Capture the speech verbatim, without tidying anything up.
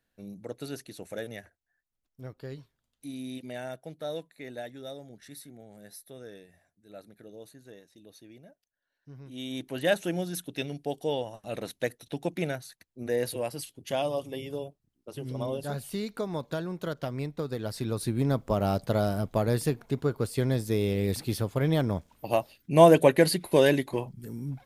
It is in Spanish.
mm, brotes de esquizofrenia. Ok. Y me ha contado que le ha ayudado muchísimo esto de, de las microdosis de psilocibina. Ujú. Y pues ya estuvimos discutiendo un poco al respecto. ¿Tú qué opinas de eso? ¿Has escuchado, has leído, has informado Mm, de eso? Así como tal, un tratamiento de la psilocibina para, tra- para ese tipo de cuestiones de esquizofrenia, no. Ajá. No, de cualquier psicodélico.